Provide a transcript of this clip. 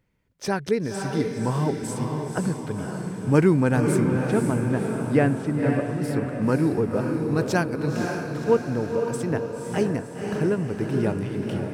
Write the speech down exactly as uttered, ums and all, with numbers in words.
ꯆꯥꯛꯂꯦꯟ ꯑꯁꯤꯒꯤ ꯃꯍꯥꯎ ꯑꯁꯤ ꯑꯉꯛꯄꯅꯤ; ꯃꯔꯨ-ꯃꯔꯥꯡꯁꯤꯡ ꯆꯞ ꯃꯥꯟꯅꯅ ꯌꯥꯟꯁꯤꯟꯅꯕ ꯑꯃꯁꯨꯡ ꯃꯔꯨꯑꯣꯏꯕ ꯃꯆꯥꯛ ꯑꯗꯨꯒꯤ ꯊꯣꯠ ꯅꯧꯕ ꯑꯁꯤꯅ ꯑꯩꯅ ꯈꯜꯂꯝꯕꯗꯒꯤ ꯌꯥꯝꯅ ꯍꯦꯟꯈꯤ꯫